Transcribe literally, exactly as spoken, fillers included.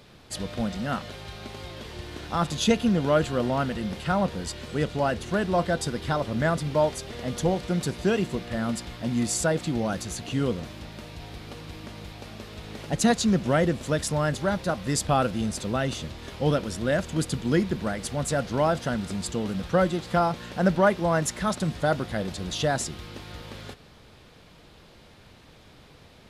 were pointing up. After checking the rotor alignment in the calipers, we applied thread locker to the caliper mounting bolts and torqued them to thirty foot-pounds and used safety wire to secure them. Attaching the braided flex lines wrapped up this part of the installation. All that was left was to bleed the brakes once our drivetrain was installed in the project car and the brake lines custom fabricated to the chassis.